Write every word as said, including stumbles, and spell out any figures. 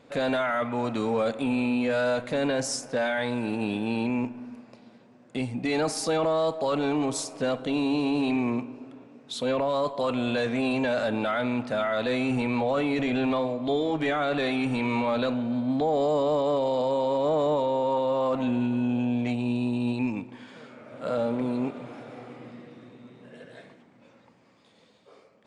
نعبد وإياك نستعين اهدنا الصراط المستقيم صراط الذين أنعمت عليهم غير المغضوب عليهم ولا الضالين آمين.